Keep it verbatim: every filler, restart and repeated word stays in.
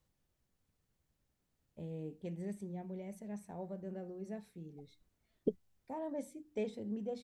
É, que ele diz assim: a mulher será salva dando à luz a filhos. Caramba, esse texto ele me deixa